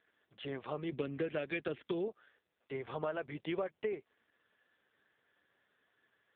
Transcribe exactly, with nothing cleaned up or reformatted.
जेव्हा मी बंद जागेत असतो तेव्हा मला भीती वाटते.